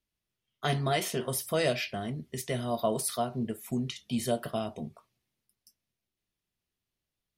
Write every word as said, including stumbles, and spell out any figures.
Ein Meißel aus Feuerstein ist der herausragende Fund dieser Grabung.